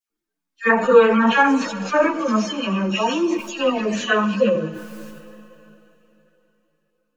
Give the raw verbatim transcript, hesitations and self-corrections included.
Tras su matanza fue reconocida en el país y en el extranjero.